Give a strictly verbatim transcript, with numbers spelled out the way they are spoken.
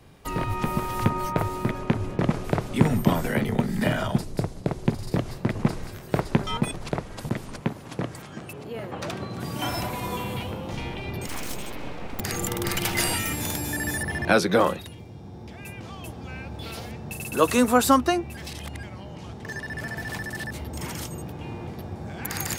You won't bother anyone now. Yeah. How's it going? Looking for something?